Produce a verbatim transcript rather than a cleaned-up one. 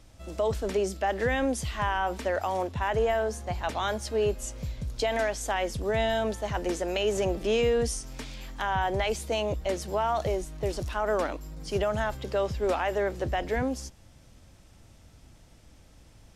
Both of these bedrooms have their own patios. They have en-suites, generous-sized rooms. They have these amazing views. Uh, nice thing as well is there's a powder room, so you don't have to go through either of the bedrooms.